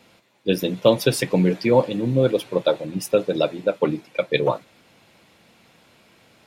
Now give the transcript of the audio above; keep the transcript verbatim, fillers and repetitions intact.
Desde entonces se convirtió en uno de los protagonistas de la vida política peruana.